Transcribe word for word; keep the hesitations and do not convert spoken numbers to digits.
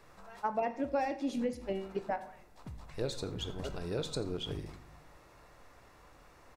Albo tylko jakieś wyspy i tak. Jeszcze wyżej można, jeszcze wyżej.